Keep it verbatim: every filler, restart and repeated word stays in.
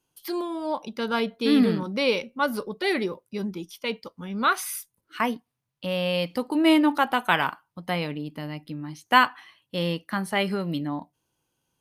質問をいただいているので、うん、まずお便りを読んでいきたいと思います。はい、えー、匿名の方からお便りいただきました。えー、関西風味の